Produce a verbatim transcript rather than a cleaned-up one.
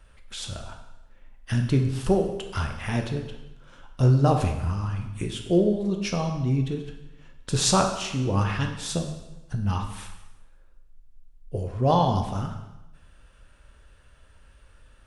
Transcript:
Sir, and in thought I added, a loving eye is all the charm needed, to such you are handsome enough, or rather